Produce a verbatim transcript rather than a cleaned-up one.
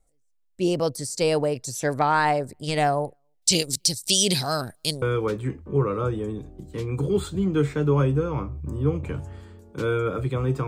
be able to stay awake, to survive, you know, to, to feed her. In... Euh, ouais, du... Oh là là, il y, y a une grosse ligne de Shadow Rider, dis donc, euh, avec un éternel.